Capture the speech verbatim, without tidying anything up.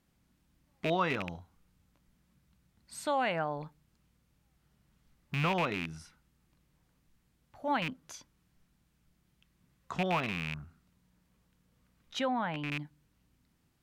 Oil. Soil. Noise. Point. Coin. Join.